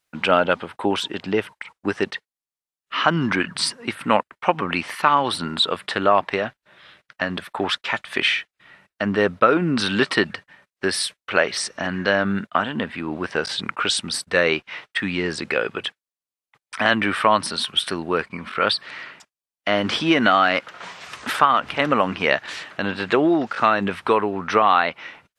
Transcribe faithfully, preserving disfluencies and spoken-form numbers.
dried up, of course, it left with it hundreds, if not probably thousands, of tilapia and, of course, catfish. And their bones littered this place. And um, I don't know if you were with us on Christmas Day two years ago, but Andrew Francis was still working for us. And he and I far, came along here, and it had all kind of got all dry